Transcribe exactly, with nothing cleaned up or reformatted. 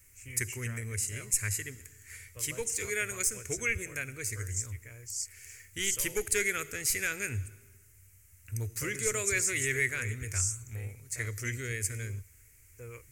듣고 있는 것이 사실입니다. 기복적이라는 것은 복을 빈다는 것이거든요. 이 기복적인 어떤 신앙은 뭐 불교라고 해서 예외가 아닙니다. 뭐 제가 불교에서는